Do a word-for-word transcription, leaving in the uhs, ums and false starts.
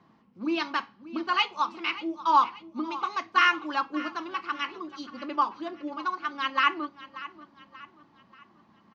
เวียงแบบมึงจะไล่กูออกใช่ไหมกูออกมึงไม่ต้องมาจ้างกูแล้วกูก็จะไม่มาทำงานให้มึงอีกกูจะไปบอกเพื่อนกูไม่ต้องทำงานร้านมึง